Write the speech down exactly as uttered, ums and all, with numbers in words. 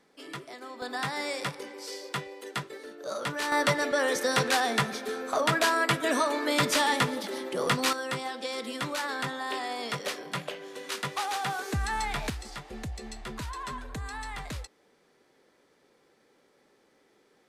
And overnight, arrive in a burst of light. Hold on, you can hold me tight. Don't worry, I'll get you out alive. All night, all night.